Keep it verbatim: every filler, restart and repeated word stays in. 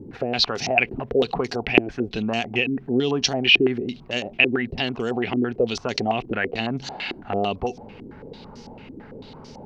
faster. I've had a couple of quicker passes than that, getting really trying to shave every tenth or every hundredth of a second off that I can. Uh, but